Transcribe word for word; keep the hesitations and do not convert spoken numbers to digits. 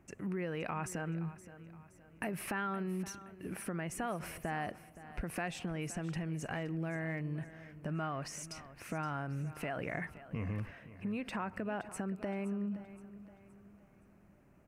really awesome. Really awesome. I've found for myself that professionally, sometimes I learn the most from failure. Mm-hmm. Can you talk about something